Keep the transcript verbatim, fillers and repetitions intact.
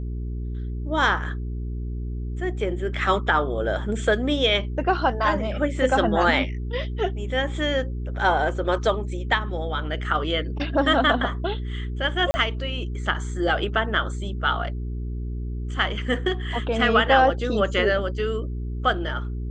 哇，这简直考倒我了，很神秘耶。这个很难诶，会是什么诶？你这是呃什么终极大魔王的考验？这个才对傻死了一半脑细胞诶，猜猜完了我就我觉得我就笨了。